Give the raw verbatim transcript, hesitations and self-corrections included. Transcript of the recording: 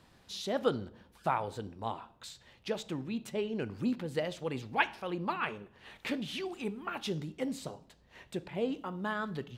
Seven thousand marks, just to retain and repossess what is rightfully mine. Can you imagine the insult? To pay a man that